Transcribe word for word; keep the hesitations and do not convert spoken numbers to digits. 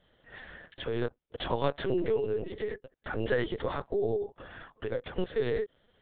저희가 저 같은 경우는 이제 남자이기도 하고 우리가 평소에